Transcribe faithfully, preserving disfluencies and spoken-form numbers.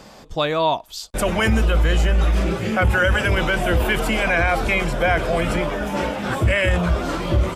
playoffs. To win the division after everything we've been through, fifteen and a half games back, Hoynesy, and